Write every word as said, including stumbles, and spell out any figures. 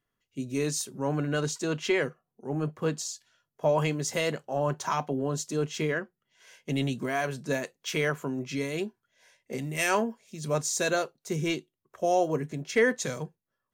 He gives Roman another steel chair. Roman puts Paul Heyman's head on top of one steel chair. And then he grabs that chair from Jay. And now he's about to set up to hit Paul with a concerto.